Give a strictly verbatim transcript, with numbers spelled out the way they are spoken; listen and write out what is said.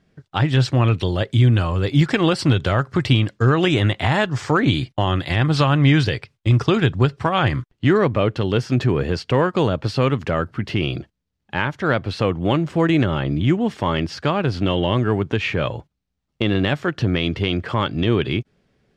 I just wanted to let you know that you can listen to Dark Poutine early and ad-free on Amazon Music, included with Prime. You're about to listen to a historical episode of Dark Poutine. After episode one forty-nine, you will find Scott is no longer with the show. In an effort to maintain continuity,